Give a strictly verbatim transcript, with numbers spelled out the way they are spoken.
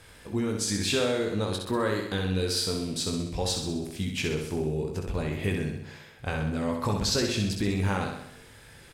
We went to see the show, and that was great, and there's some, some possible future for the play Hidden, and there are conversations being had